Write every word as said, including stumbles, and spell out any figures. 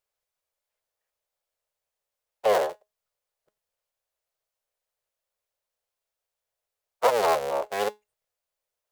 Evet. Allah Allah. Öyle